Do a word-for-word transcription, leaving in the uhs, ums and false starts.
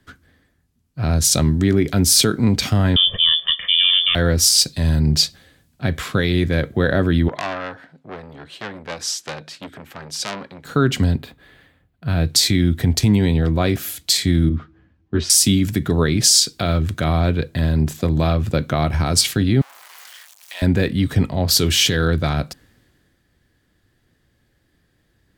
uh, some really uncertain time virus, and I pray that wherever you are when you're hearing this, that you can find some encouragement uh, to continue in your life, to receive the grace of God and the love that God has for you, and that you can also share that